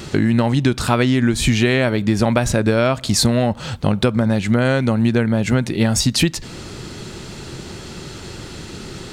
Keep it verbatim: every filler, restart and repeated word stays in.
une envie de travailler le sujet avec des ambassadeurs qui sont dans le top management, dans le middle management et ainsi de suite.